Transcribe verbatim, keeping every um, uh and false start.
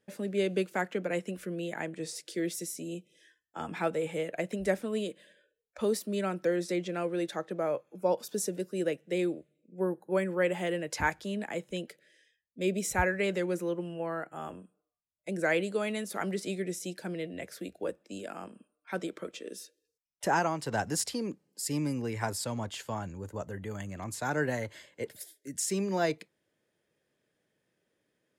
definitely be a big factor, but I think for me, I'm just curious to see um, how they hit. I think definitely post-meet on Thursday, Janelle really talked about Vault specifically, like they were going right ahead and attacking. I think maybe Saturday there was a little more um, anxiety going in, so I'm just eager to see coming in next week what the um, how the approach is. To add on to that, this team seemingly has so much fun with what they're doing, and on Saturday, it it seemed like